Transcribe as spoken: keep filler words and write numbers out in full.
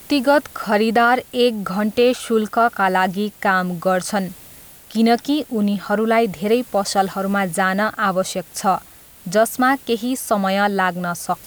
व्यक्तिगत खरिदार एक घन्टे शुल्कका लागि काम गर्छन् किनकि उनीहरूलाई धेरै पसलहरूमा जान आवश्यक छ जसमा केही समय लाग्न सक्छ।